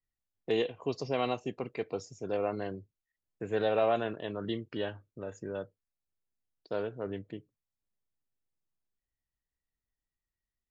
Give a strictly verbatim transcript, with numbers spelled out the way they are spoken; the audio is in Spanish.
Eh, justo se llaman así porque pues se celebran en, se celebraban en, en Olimpia, la ciudad, ¿sabes? Olympic.